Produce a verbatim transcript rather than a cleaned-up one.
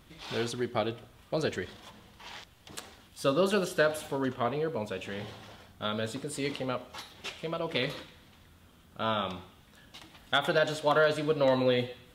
There's the repotted bonsai tree. So those are the steps for repotting your bonsai tree. Um, as you can see, it came out came out okay. Um, after that, just water as you would normally.